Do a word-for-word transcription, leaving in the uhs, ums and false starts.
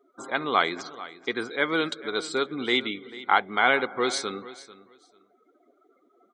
is analyzed, it is evident that a certain lady had married a person